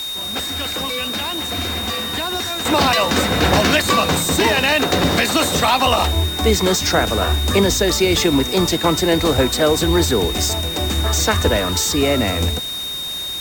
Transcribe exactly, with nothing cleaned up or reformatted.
Mister Song and dance, gather those miles on this month's C N N Business Traveller. Business Traveller, in association with Intercontinental Hotels and Resorts. Saturday on C N N.